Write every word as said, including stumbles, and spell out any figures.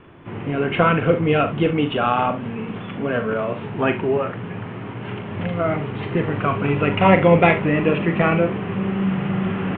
You know, they're trying to hook me up, give me jobs, and whatever else. Like what? Uh, just different companies, like kind of going back to the industry, kind of.